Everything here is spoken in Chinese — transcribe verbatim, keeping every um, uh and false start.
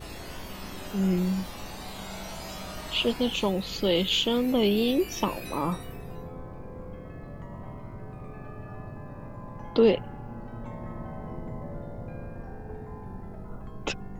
嗯，是那种随身的音响吗？对。